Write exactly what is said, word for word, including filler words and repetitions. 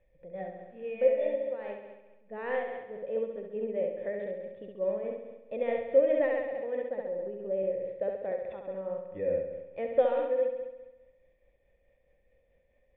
something else. Yeah. But then it's like God was able to give me the encouragement to keep going. And as soon as I kept going, it's like a week later, stuff starts popping off. Yeah. And so I'm really